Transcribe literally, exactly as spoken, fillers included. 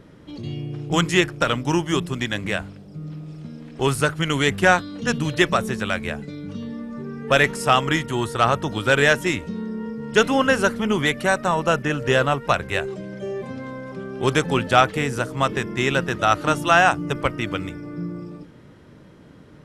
ਉਂਝ ਇੱਕ ਧਰਮਗੁਰੂ ਵੀ ਉੱਥੋਂ ਦੀ ਲੰਘਿਆ। ਉਸ ਜ਼ਖਮੀ ਨੂੰ ਵੇਖਿਆ ਤੇ ਦੂਜੇ ਪਾਸੇ ਚਲਾ ਗਿਆ। ਪਰ ਇੱਕ ਸਾਮਰੀ ਜੋ ਉਸ ਰਾਹ ਤੋਂ ਗੁਜ਼ਰ ਰਿਹਾ ਸੀ, ਜਦੋਂ ਉਹਨੇ ਜ਼ਖਮੀ ਨੂੰ ਵੇਖਿਆ ਤਾਂ ਉਹਦਾ ਦਿਲ ਦਇਆ ਨਾਲ ਭਰ ਗਿਆ। ਉਹਦੇ ਕੋਲ ਜਾ ਕੇ ਜ਼ਖਮਾਂ ਤੇ ਤੇਲ ਅਤੇ ਦਾਖਰਸ ਲਾਇਆ ਤੇ ਪੱਟੀ ਬੰਨੀ।